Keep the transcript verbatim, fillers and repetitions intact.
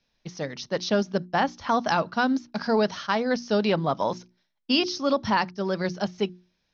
Research that shows the best health outcomes occur with higher sodium levels. Each little pack delivers a significant